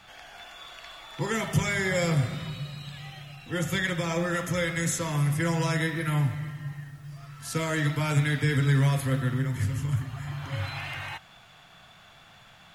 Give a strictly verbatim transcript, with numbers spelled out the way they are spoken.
We're going to play, uh, we were thinking about it. We're going to play a new song. If you don't like it, you know, sorry, you can buy the new David Lee Roth record. We don't give a fuck.